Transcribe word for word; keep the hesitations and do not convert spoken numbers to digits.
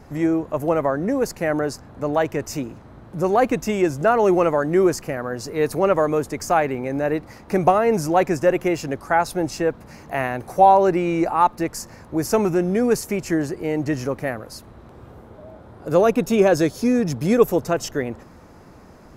view of one of our newest cameras, the Leica T. The Leica T is not only one of our newest cameras, it's one of our most exciting in that it combines Leica's dedication to craftsmanship and quality optics with some of the newest features in digital cameras. The Leica T has a huge, beautiful touchscreen.